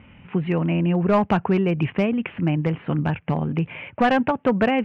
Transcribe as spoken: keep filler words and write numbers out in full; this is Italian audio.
Fusione in Europa quelle di Felix Mendelssohn Bartholdy, quarantotto brevi